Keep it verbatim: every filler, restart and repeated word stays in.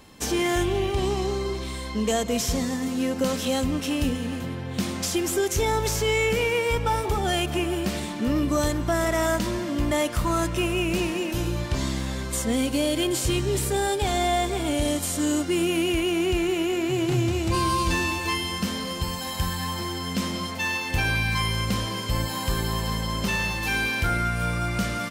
我对声又搁响起，心事暂时放袂记，不愿别人来看见，找个人心酸的滋味。